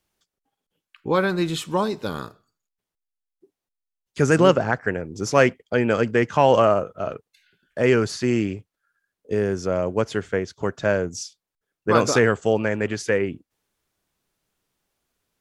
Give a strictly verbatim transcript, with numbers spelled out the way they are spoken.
Why don't they just write that? Because they love acronyms. It's like, you know, like they call uh, uh A O C is uh what's her face Cortez. They right, don't say her full name. They just say